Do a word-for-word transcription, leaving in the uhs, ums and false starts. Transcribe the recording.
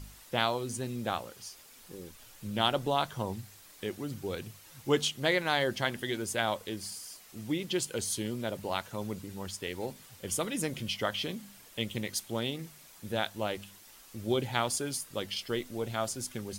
thousand dollars. Not a block home. It was wood, which Megan and I are trying to figure this out. Is we just assume that a block home would be more stable. If somebody's in construction and can explain that like wood houses, like straight wood houses, can